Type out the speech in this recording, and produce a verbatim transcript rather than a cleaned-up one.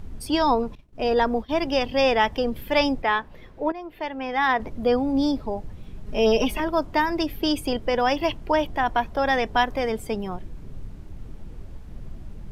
Eh, la mujer guerrera que enfrenta una enfermedad de un hijo. Eh, es algo tan difícil, pero hay respuesta, pastora, de parte del Señor.